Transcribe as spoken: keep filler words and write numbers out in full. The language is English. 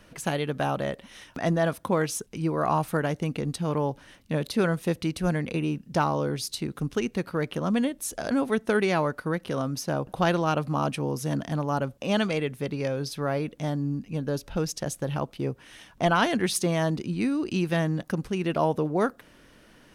excited about it. And then, of course, you were offered, I think, in total, you know, two hundred fifty dollars, two hundred eighty dollars to complete the curriculum. And it's an over thirty-hour curriculum, so quite a lot of modules and, and a lot of animated videos, right? And, you know, those post-tests that help you. And I understand you even completed all the work.